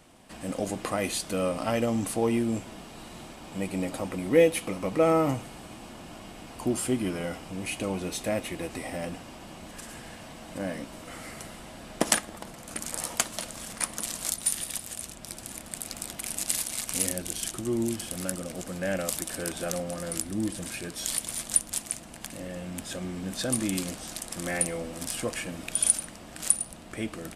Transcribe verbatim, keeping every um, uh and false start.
an overpriced uh, item for you, making their company rich, blah blah blah. Cool figure there. I wish there was a statue that they had. Alright. It has the screws. I'm not going to open that up because I don't want to lose them shits. And some assembly manual instructions, paper.